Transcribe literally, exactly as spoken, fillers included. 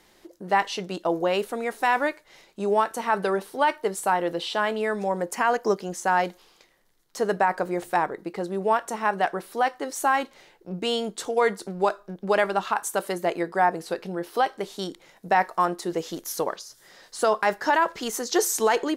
that should be away from your fabric. You want to have the reflective side, or the shinier, more metallic looking side, to the back of your fabric, because we want to have that reflective side being towards what whatever the hot stuff is that you're grabbing, so it can reflect the heat back onto the heat source. So I've cut out pieces just slightly